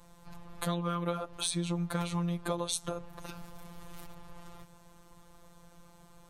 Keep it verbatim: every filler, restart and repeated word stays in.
Cal veure si és un cas únic a l'estat.